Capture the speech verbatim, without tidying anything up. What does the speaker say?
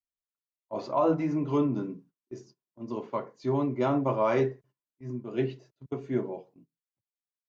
Aus all diesen Gründen ist unsere Fraktion gern bereit, diesen Bericht zu befürworten.